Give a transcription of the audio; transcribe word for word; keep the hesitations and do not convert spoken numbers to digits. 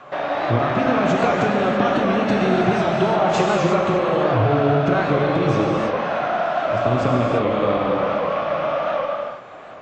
Rapidă l-a jucat în patru minute din repriza a doua, ce n-a jucat o întreagă repriză. Asta nu înseamnă că